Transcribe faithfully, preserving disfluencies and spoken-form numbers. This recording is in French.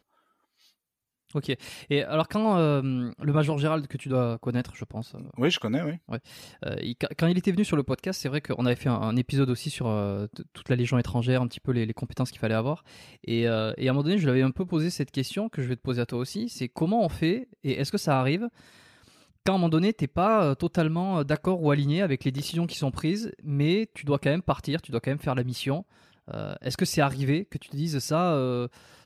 Ok. Et alors quand euh, le Major Gérald, que tu dois connaître, je pense. Euh, oui, je connais, oui. Ouais. Euh, il, quand il était venu sur le podcast, c'est vrai qu'on avait fait un, un épisode aussi sur euh, t- toute la Légion étrangère, un petit peu les, les compétences qu'il fallait avoir. Et, euh, et à un moment donné, je lui avais un peu posé cette question que je vais te poser à toi aussi. C'est comment on fait et est-ce que ça arrive quand à un moment donné, t'es pas totalement d'accord ou aligné avec les décisions qui sont prises, mais tu dois quand même partir, tu dois quand même faire la mission. Euh, est-ce que c'est arrivé que tu te dises ça euh,